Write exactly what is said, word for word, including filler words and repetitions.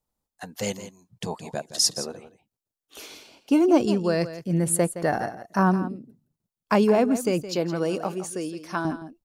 and then talking about disability. Given that you work in the sector, um, are you able to say generally, obviously you can't